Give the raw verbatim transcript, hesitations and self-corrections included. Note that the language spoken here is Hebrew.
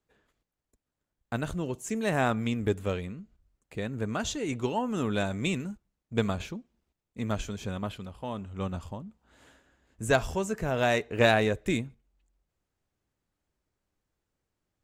אנחנו רוצים להאמין בדברים, כן? ומה שיגרום לנו להאמין במשהו, אם משהו, משהו נכון, לא נכון, זה החוזק הראייתי